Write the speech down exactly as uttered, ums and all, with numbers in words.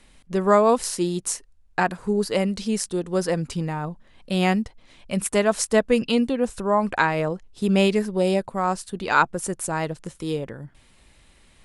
The row of seats at whose end he stood was empty now, and, instead of stepping into the thronged aisle, he made his way across to the opposite side of the theater.